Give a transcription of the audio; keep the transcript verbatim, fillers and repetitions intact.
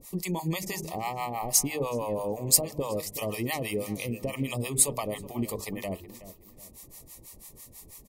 últimos meses ha sido un salto extraordinario en, en términos de uso para el público general.